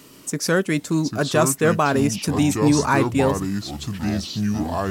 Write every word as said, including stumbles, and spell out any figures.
to surgery to adjust their bodies to these new ideals.